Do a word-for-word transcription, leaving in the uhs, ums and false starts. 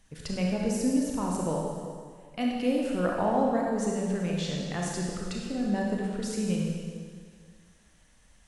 to make up as soon as possible, and gave her all requisite information as to the particular method of proceeding.